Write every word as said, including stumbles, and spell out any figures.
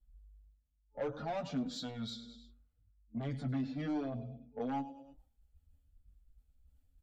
Our consciences need to be healed along